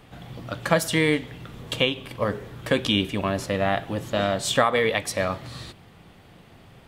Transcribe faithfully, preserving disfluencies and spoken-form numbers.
a custard cake or cookie, if you want to say that, with a strawberry exhale.